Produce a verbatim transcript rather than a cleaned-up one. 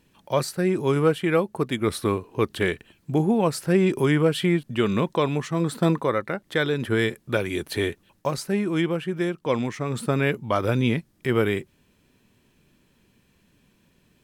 অস্থায়ী অভিবাসীরাও ক্ষতিগ্রস্ত হচ্ছে। বহু অস্থায়ী অভিবাসীর জন্য কর্মসংস্থান করাটা চ্যালেঞ্জ হয়ে দাঁড়িয়েছে। অস্থায়ী অভিবাসীদের কর্মসংস্থানে বাধা নিয়ে এবারে